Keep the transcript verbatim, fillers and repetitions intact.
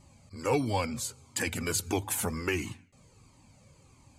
No one's taking this book from me.